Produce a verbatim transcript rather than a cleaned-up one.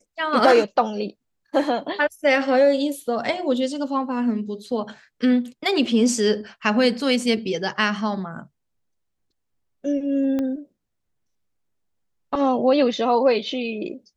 这样啊。比较有动力。哇塞，好有意思哦！哎，我觉得这个方法很不错。嗯，那你平时还会做一些别的爱好吗？嗯，哦，我有时候会去